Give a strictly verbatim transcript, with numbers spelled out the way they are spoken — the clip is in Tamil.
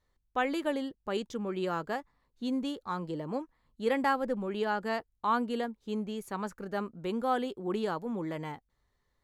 பள்ளிகளில் பயிற்று மொழியாக இந்தி, ஆங்கிலமும், இரண்டாவது மொழியாக ஆங்கிலம், ஹிந்தி, சமஸ்கிருதம், பெங்காலி, ஒடியாவும் உள்ளன.